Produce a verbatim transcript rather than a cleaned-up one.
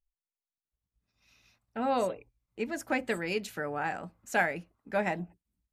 Oh, it was quite the rage for a while. Sorry, go ahead.